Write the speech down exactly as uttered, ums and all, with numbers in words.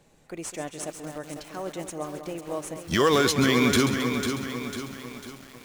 Goody Strategist at Bloomberg Intelligence, along with Dave Wilson. You're listening to